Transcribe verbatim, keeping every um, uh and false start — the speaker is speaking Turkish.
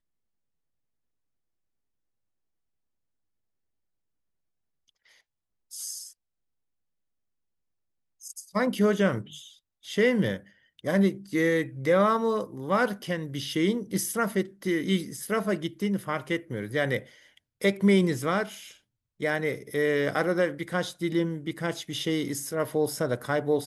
S- Sanki hocam şey mi? Yani e, devamı varken bir şeyin israf ettiği, israfa gittiğini fark etmiyoruz. Yani ekmeğiniz var. Yani e, arada birkaç dilim, birkaç bir şey israf olsa da kaybolsa